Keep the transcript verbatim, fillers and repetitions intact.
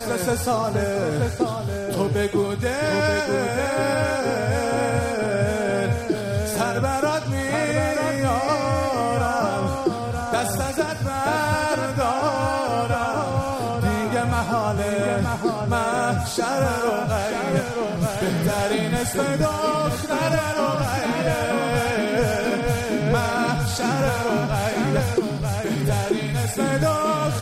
ساله تو بگو دل سر برات میارم دست ازت بردارم دیگه محاله محشر رقیه بهترین اسم دختر رقیه محشر رقیه بهترین اسم دختر